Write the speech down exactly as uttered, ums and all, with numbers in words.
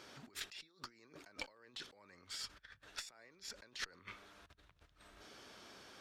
with teal green and orange awnings, signs and trim.